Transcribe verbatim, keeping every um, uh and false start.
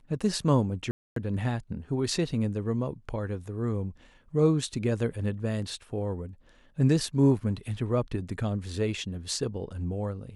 At this moment Gerard and Hatton, who were sitting in the remote part of the room, rose together and advanced forward, and this movement interrupted the conversation of Sybil and Morley.